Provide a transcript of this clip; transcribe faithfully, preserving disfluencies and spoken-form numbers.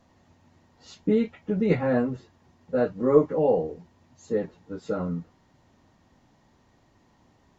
"Speak to the hand that wrote all," said the sun.